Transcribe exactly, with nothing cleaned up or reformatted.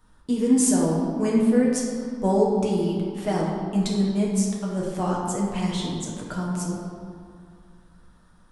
Even so, Winford's bold deed fell into the midst of the thoughts and passions of the council.